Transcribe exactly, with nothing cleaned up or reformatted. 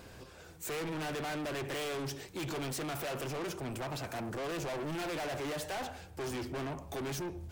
fem una demanda de preus i comencem a fer altres obres, com ens va passar a Can Rodes, o alguna vegada que ja estàs, doncs dius, bueno, com és un,